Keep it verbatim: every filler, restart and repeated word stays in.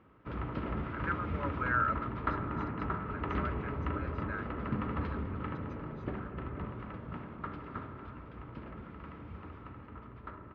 I'm never more aware of a and so I can enjoy a snack and